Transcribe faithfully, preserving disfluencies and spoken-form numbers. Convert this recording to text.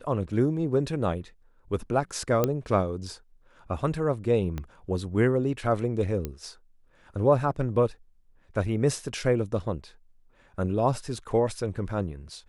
On a gloomy winter night, with black scowling clouds, a hunter of game was wearily travelling the hills, and what happened but that he missed the trail of the hunt, and lost his course and companions,